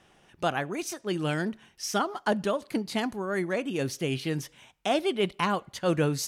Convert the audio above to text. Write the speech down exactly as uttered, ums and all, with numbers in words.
But I recently learned some adult contemporary radio stations edited out Toto's